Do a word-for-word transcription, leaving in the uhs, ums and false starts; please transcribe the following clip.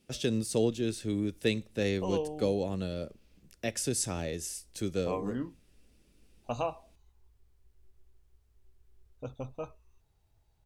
Russian soldiers who think they oh. would go on a exercise to the. Oh, really? Haha.